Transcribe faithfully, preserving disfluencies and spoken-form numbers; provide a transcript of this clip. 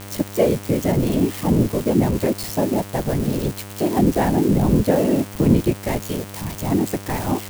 축제 이틀 전이 한국의 명절 추석이었다 보니 축제 현장은 명절 분위기까지 더하지 않았을까요?